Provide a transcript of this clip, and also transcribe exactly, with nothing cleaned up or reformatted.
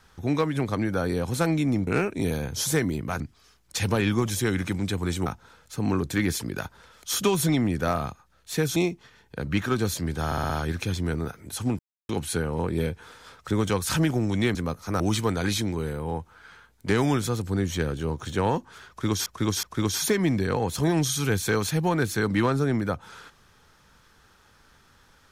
공감이 좀 갑니다. 예, 허상기님을 예, 수세미 만 제발 읽어주세요. 이렇게 문자 보내시면 선물로 드리겠습니다. 수도승입니다. 새순이 미끄러졌습니다. 이렇게 하시면 선물 없어요. 예. 그리고 저 삼이공구님 막 하나 오십 원 날리신 거예요. 내용을 써서 보내주셔야죠. 그죠? 그리고 수, 그리고 수, 그리고 수세미인데요. 성형수술 했어요. 세 번 했어요. 미완성입니다.